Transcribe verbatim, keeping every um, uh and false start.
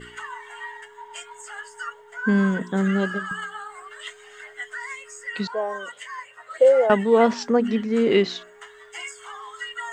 Hımm, anladım. Güzel. Şey ya, bu aslında Ghibli, eee, s